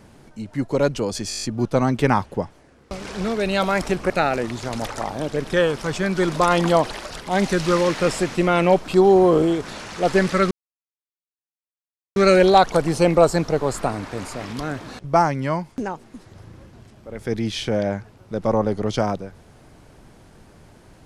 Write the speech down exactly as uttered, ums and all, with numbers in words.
I più coraggiosi si buttano anche in acqua. Noi veniamo anche il petale, diciamo qua, eh, perché facendo il bagno anche due volte a settimana o più, la temperatura dell'acqua ti sembra sempre costante, insomma. Eh. Bagno? No. Preferisce le parole crociate?